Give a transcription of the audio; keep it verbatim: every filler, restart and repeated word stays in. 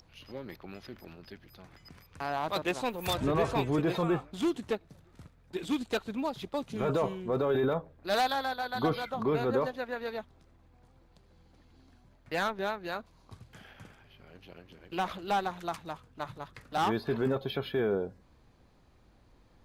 Je vois, mais comment on fait pour monter, putain? Ah, attends, ah, descendre, moi, non, non, descendre, vous descendez. Zou, t'es Zou, t'es à côté de moi, je sais pas où tu... Vador, tu... Vador, il est là. Là, là, là, là, là, là, gauche, Vador, gauche, viens, Vador. Viens, viens, viens, viens, viens. Viens, viens, viens. J'arrive, j'arrive, j'arrive. Là, là, là, là, là, là, là, là. Je vais essayer de venir te chercher. Euh...